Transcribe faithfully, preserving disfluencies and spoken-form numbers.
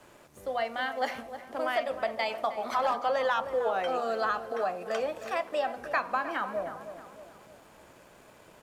สวยมากเลยเพิ่งสะดุดบันไดตกลงเขาเราก็เลยลาป่วยเออลาป่วยเลยแค่เตรียมก็กลับบ้านไปหาหมอ